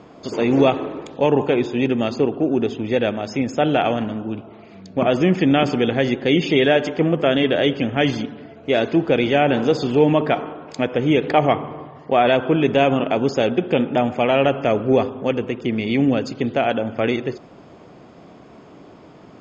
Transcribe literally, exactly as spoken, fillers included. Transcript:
tsayuwa war ruku'i sujud masu ruku'u da sujada masu yin sallah a wannan guri wa azim fi nasu bil haji kai shela cikin mutane da aikin haji ya tuka rijalan zasu zo maka a tahiyar kafa wa ala kulli damar abusa dukkan dan fararar taguwa wadda take mai yunwa cikin ta a dan fare ita